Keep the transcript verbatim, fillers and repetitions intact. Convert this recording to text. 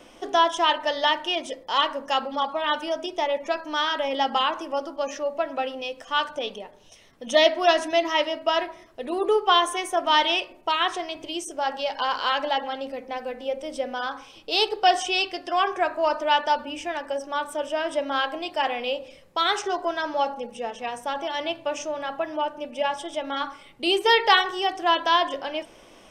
ચાર કલાકે જ આગ કાબુમાં પણ આવી હતી, ત્યારે ટ્રકમાં રહેલા બાર થી વધુ પશુઓ પણ બળીને ખાખ થઈ ગયા। જયપુર અજમેર હાઈવે પર ડુડુ પાસે સવારે પાંચ અને ત્રીસ વાગ્યે આ આગ લાગવાની ઘટના ઘટી હતી, જેમાં એક પછી એક ત્રણ ટ્રકો અથડાતા ભીષણ અકસ્માત સર્જાયો, જેમાં આગને કારણે પાંચ લોકોના મોત નિપજ્યા છે। આ સાથે અનેક પશુઓના પણ મોત નિપજ્યા છે, જેમાં ડીઝલ ટાંકી અથડાતા જ અને